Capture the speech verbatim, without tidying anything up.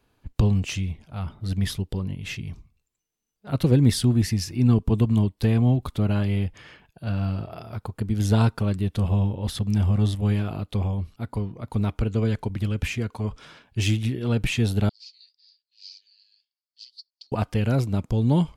plnší a zmysluplnejší. A to veľmi súvisí s inou podobnou témou, ktorá je uh, ako keby v základe toho osobného rozvoja a toho, ako, ako napredovať, ako byť lepší, ako žiť lepšie, zdravšie. A teraz naplno,